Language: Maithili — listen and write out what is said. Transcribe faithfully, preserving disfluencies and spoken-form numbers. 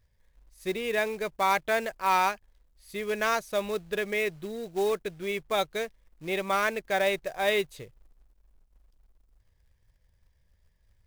श्रीरङ्गपाटन आ शिवनासमुद्रमे दू गोट द्वीपक निर्माण करैत अछि।